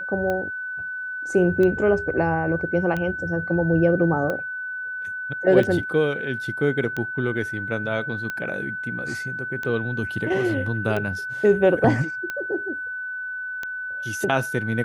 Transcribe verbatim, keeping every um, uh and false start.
como sin filtro las pe- la- lo que piensa la gente, o sea, es como muy abrumador. O el Entonces, depen- chico, el chico de Crepúsculo que siempre andaba con su cara de víctima diciendo que todo el mundo quiere cosas mundanas. es verdad. Quizás termine